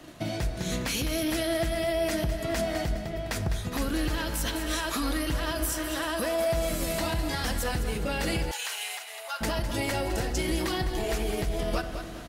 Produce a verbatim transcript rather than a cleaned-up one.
Wakati ya utajiri wake